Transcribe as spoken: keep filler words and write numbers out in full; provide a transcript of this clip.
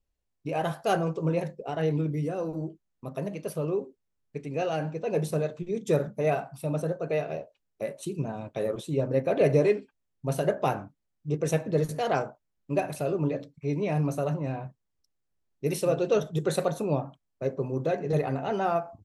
diarahkan untuk melihat ke arah yang lebih jauh. Makanya kita selalu ketinggalan. Kita nggak bisa lihat future kayak masa depan kayak kayak Cina, kayak Rusia. Mereka diajarin masa depan, dipersiapkan dari sekarang. Nggak selalu melihat kekinian masalahnya. Jadi sesuatu itu harus dipersiapkan semua, baik pemuda dari anak-anak,